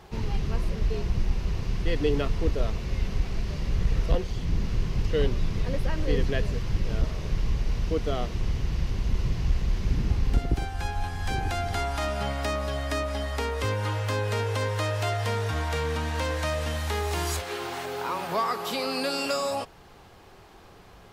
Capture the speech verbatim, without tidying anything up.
Was entgegen. Geht nicht nach Kuta. Sonst schön. Alles andere. Viele Plätze. Ja. Kuta. I'm walking alone.